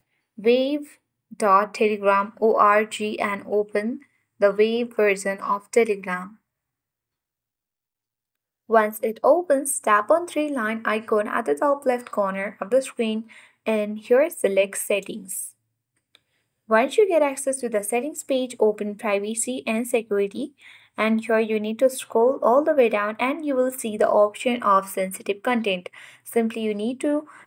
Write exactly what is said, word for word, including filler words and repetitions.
wave dot telegram dot org and open the Wave version of Telegram. Once it opens, tap on three line icon at the top left corner of the screen and here select Settings. Once you get access to the settings page, open Privacy and Security, and here you need to scroll all the way down and you will see the option of sensitive content. Simply you need to